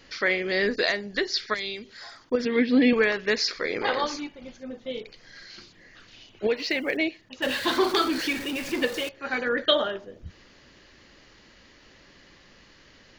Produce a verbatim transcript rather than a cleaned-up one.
frame is, and this frame was originally where this frame is. How long do you think it's gonna take? What'd you say, Brittany? I said, how long do you think it's gonna take for her to realize it?